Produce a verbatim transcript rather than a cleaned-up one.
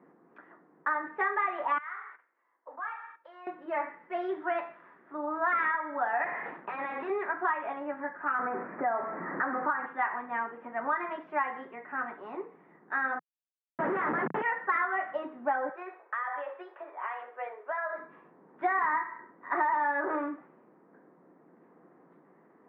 Um, somebody asked, what is your favorite flower? And I didn't reply to any of her comments, so I'm replying to that one now because I want to make sure I get your comment in. Um, but yeah, my favorite flower is roses, obviously, because I am Bryn Rose. Duh. Um,